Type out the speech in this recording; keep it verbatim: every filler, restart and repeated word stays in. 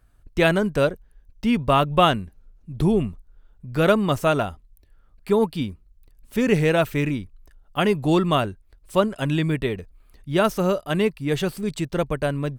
त्यानंतर ती बागबान, धूम, गरम मसाला, क्यों की, फिर हेरा फेरी आणि गोलमाल फन अनलिमिटेड यासह अनेक यशस्वी चित्रपटांमध्ये